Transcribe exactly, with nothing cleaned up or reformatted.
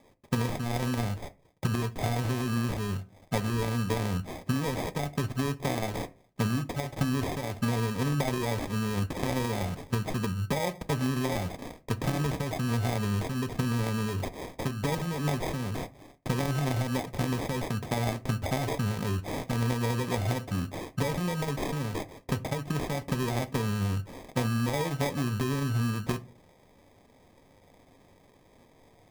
It is not enough to be a casual user of your own brain. You are stuck with your thoughts, and you talk to yourself more than anybody else in your entire life. And for the bulk of your life, the conversation you're having is in between your own ears. So doesn't it make sense to learn how to have that conversation play out compassionately and in a way that will help you? Doesn't it make sense to take yourself to the operating room and know what you're doing when you get